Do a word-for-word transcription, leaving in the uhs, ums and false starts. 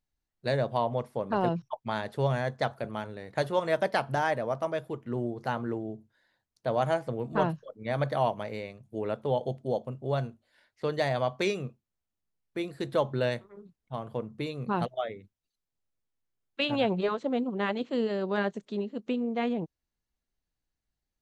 แล้วเดี๋ยวพอหมดฝนมันจะอค่ะอกมาช่วงนั้นจับกันมันเลยถ้าช่วงเนี้ยก็จับได้แต่ว่าต้องไปขุดรูตามรูแต่ว่าถ้าสมมติหมดฝนค่ะเงี้ยมันจะออกมาเองโหแล้วตัวอวบๆอ้วนๆส่วนใหญ่เอามาปิ้งปิ้งคือจบเลยอืมถอนขนปิ้งอร่อค่ะยปิ้งอย่างใช่เดียวใช่ไหมหนูนานี่คือเวลาจะกินนี่คือปิ้งได้อย่าง